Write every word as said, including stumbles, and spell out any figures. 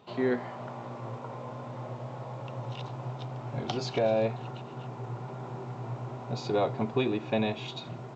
here. There's this guy. Just about completely finished.